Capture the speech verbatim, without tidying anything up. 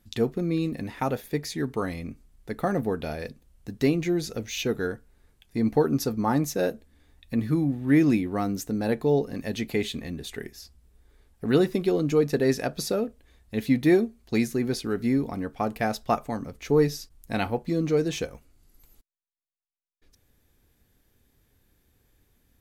dopamine and how to fix your brain, the carnivore diet, the dangers of sugar, the importance of mindset, and who really runs the medical and education industries. I really think you'll enjoy today's episode, and if you do, please leave us a review on your podcast platform of choice, and I hope you enjoy the show.